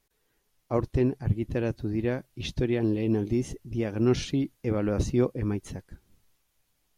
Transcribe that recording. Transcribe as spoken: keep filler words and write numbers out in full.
Aurten argitaratu dira historian lehen aldiz diagnosi-ebaluazio emaitzak.